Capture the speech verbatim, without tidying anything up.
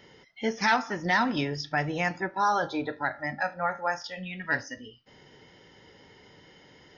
His house is now used by the Anthropology Department of Northwestern University.